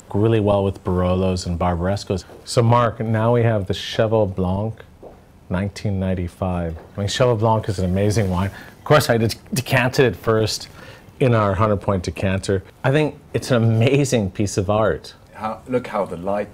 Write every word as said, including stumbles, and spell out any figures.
really well with Barolos and Barbarescos. So Mark, now we have the Cheval Blanc nineteen ninety-five. I mean, Cheval Blanc is an amazing wine. Of course, I dec decanted it first in our hundred point decanter. I think it's an amazing piece of art. How, look how the light